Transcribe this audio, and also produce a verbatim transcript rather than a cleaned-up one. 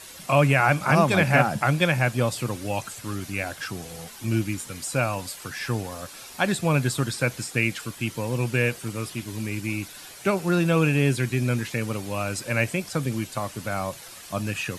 Oh yeah, I'm, I'm oh gonna have God. I'm gonna have y'all sort of walk through the actual movies themselves for sure. I just wanted to sort of set the stage for people a little bit, for those people who maybe don't really know what it is or didn't understand what it was. And I think something we've talked about on this show